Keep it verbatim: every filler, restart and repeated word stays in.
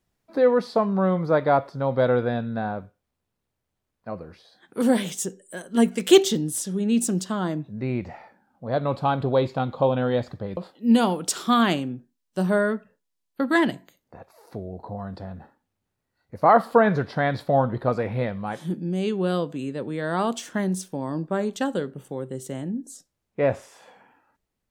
there were some rooms I got to know better than uh, others. Right. Uh, like the kitchens. We need some time. Indeed. We had no time to waste on culinary escapades. No, time. The herb for Brannock. That fool Corentin. If our friends are transformed because of him, I... It may well be that we are all transformed by each other before this ends. Yes.